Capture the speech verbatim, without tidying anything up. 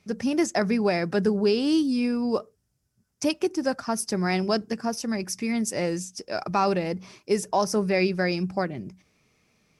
the paint is everywhere, but the way you take it to the customer and what the customer experience is about it is also very, very important.